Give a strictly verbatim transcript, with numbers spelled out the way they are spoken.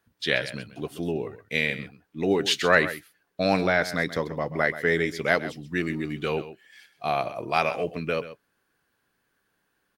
Jasmine LaFleur and Lord Strife on last night talking about Black Friday. So that was really, really dope. Uh, a lot of opened up